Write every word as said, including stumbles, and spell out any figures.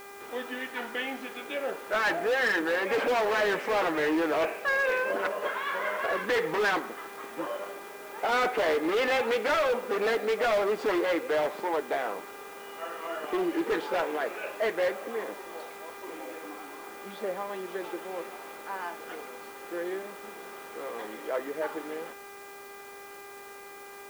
Where'd you eat them beans at the dinner? At dinner, man. Just walk right in front of me, you know. A big blimp. Okay, he let me go. He let me go. He said, hey, Bell, slow it down. He, he could stop like, hey, babe, come here. You say, how long you been divorced? Uh, three years. Um, are you happy, man?